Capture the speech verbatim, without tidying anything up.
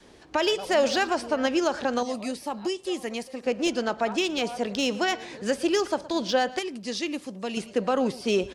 Полиция уже восстановила хронологию событий. За несколько дней до нападения Сергей В. заселился в тот же отель, где жили футболисты Боруссии.